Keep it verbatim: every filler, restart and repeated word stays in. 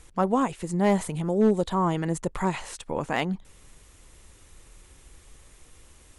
My wife is nursing him all the time and is depressed, poor thing.